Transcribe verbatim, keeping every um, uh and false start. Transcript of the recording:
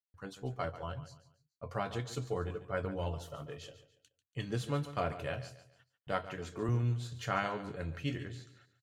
Principal Pipelines, a project supported by the Wallace Foundation. In this month's podcast, Doctors Grooms, Childs, and Peters